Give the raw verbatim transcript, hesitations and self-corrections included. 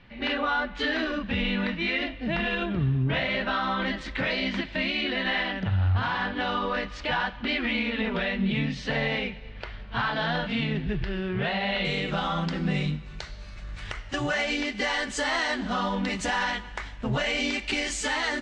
We want to be with you. Rave on, it's a crazy feeling, and I know it's got me reeling when you say I love you. Rave on to me. The way you dance and hold me tight, the way you kiss and